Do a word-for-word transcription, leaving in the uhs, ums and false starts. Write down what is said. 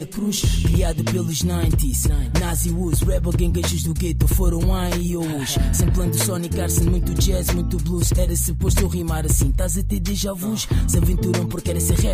Cruz, criado pelos nineties, Nazi Woods, rebel ganguejos do gueto foram I O Us. Samplando Sonic Arson, muito jazz, muito blues. Era suposto eu rimar assim, tás a ter déjà vus. Se aventuram porque querem ser rap.